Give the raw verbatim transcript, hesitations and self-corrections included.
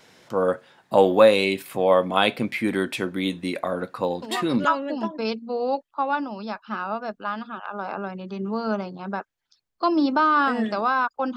for a way for my computer to read the article เนี่ย to เข้า me. กลุ่มเฟซบุ๊ก เพราะว่าหนูอยากหาว่าแบบร้านอาหารอร่อย ๆ ใน Denver อะไรอย่างเงี้ย แบบก็มีบ้าง แต่ อืม ว่าคน